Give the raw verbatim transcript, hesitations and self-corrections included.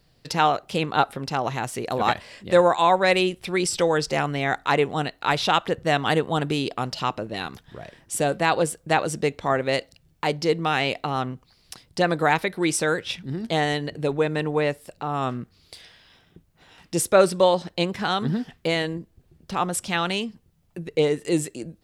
came up from Tallahassee a lot. Okay, yeah. There were already three stores down there. I didn't want to, I shopped at them. I didn't want to be on top of them. Right. So that was, that was a big part of it. I did my um, demographic research, mm-hmm. and the women with um, disposable income mm-hmm. in Thomas County is, is